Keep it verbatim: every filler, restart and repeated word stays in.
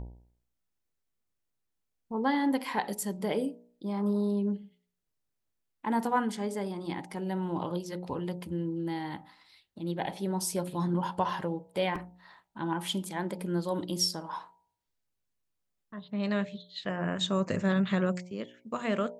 والله عندك حق تصدقي يعني. انا طبعا مش عايزه يعني اتكلم واغيظك واقول لك ان يعني بقى في مصيف وهنروح بحر وبتاع. انا ما اعرفش انتي عندك النظام ايه الصراحه. عشان هنا مفيش آه، شواطئ فعلا حلوة كتير، في بحيرات